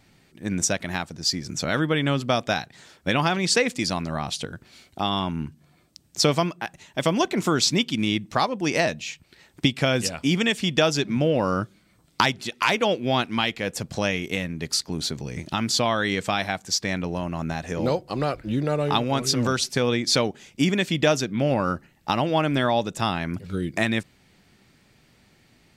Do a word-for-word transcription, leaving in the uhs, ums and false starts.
in the second half of the season. So everybody knows about that. They don't have any safeties on the roster. Um, so if I'm if I'm looking for a sneaky need, probably edge. Because yeah. even if he does it more, I, I don't want Micah to play end exclusively. I'm sorry if I have to stand alone on that hill. Nope, I'm not. You're not on I want some versatility. So even if he does it more, I don't want him there all the time. Agreed. And if